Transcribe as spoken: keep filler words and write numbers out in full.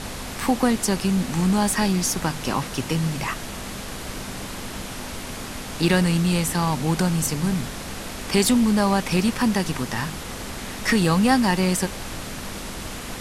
포괄적인 문화사일 수밖에 없기 때문이다. 이런 의미에서 모더니즘은 대중문화와 대립한다기보다 그 영향 아래에서